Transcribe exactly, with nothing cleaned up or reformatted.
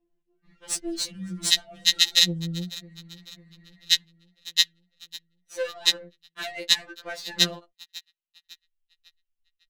So, I think I have a question though.